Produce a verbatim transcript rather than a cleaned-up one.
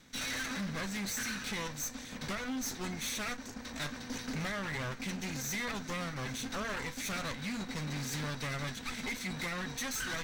As you see, kids, guns when shot at Mario can do zero damage, or if shot at you can do zero damage if you guard just like